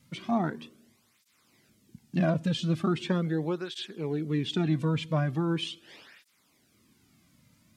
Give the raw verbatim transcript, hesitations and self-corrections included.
heart. Now, if this is the first time you're with us, we, we study verse by verse.